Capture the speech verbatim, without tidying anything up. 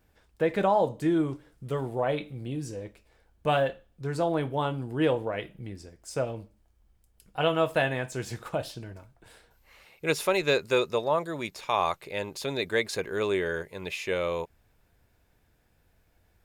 They could all do the right music, but there's only one real right music. So I don't know if that answers your question or not. You know, it's funny, the, the, the longer we talk, and something that Greg said earlier in the show,